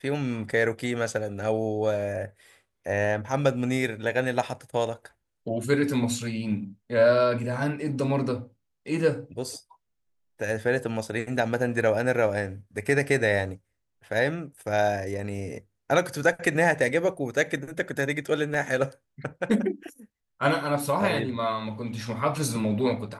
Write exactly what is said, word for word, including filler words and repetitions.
فيهم كايروكي مثلا، او آه، آه، محمد منير، الاغاني اللي حطيتها لك. وفرقة المصريين يا جدعان، ايه الدمار ده؟ ايه ده؟ بص، فرقة المصريين ده عامة دي روقان الروقان ده كده كده يعني. فاهم؟ فيعني انا كنت متأكد انها هتعجبك، ومتأكد ان انت كنت هتيجي تقول لي انها حلوة. انا انا بصراحة يعني طيب. ما ما كنتش محفز للموضوع، كنت